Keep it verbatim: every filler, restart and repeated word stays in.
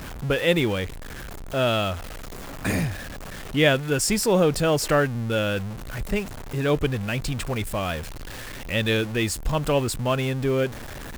But anyway, uh, yeah, the Cecil Hotel started in the, I think it opened in nineteen twenty-five, and uh, they pumped all this money into it.